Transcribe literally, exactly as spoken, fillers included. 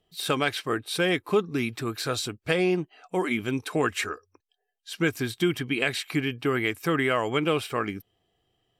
Some experts say it could lead to excessive pain or even torture. Smith is due to be executed during a thirty-hour window starting